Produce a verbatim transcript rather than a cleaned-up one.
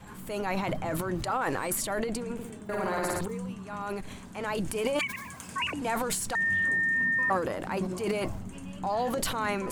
thing I had ever done. I started doing theater when I was really young, and I did it, never stopped. I did it all the time